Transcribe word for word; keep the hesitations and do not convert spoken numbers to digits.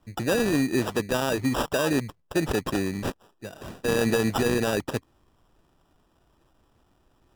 Jay is the guy who started Pentakids, and then Jay and I